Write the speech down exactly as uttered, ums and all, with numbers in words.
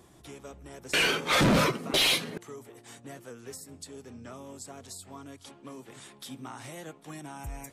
Give up, never prove it. Never listen to the no's, I just wanna keep moving. Keep my head up when I act